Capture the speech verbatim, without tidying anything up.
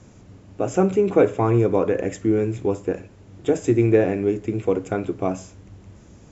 but something quite funny about that experience was that just sitting there and waiting for the time to pass